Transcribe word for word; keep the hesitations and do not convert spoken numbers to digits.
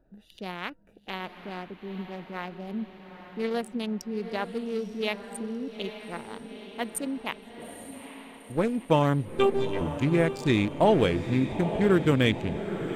Shack at uh, the Greenville Drive-In. You're listening to W G X C eight Grand, Hudson Casket. Wing Farm W G X C always needs computer donations.